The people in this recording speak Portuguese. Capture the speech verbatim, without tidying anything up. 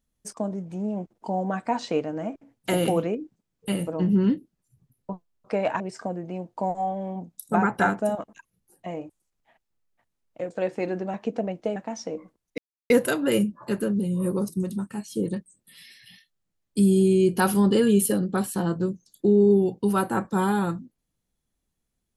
escondidinho com macaxeira, né? O É, purê, é. pronto. Uhum. Porque arroz escondidinho com Com batata. batata, é. Eu prefiro de aqui também tem macaxeira. Eu também, eu também. Eu gosto muito de macaxeira. E tava uma delícia ano passado. O, o vatapá.